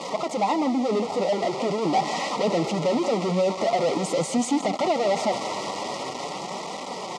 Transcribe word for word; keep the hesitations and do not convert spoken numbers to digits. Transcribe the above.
وقت العالمية للقرآن الكريم، وتنفيذا لتوجيهات الرئيس السيسي فقرر وفق